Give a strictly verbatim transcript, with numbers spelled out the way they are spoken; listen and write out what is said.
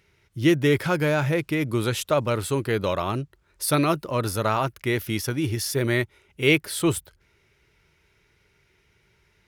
یہ دیکھا گیا ہے کہ گذشتہ برسوں کے دوران صنعت اور زراعت کے فیصدی حصے میں ایک سست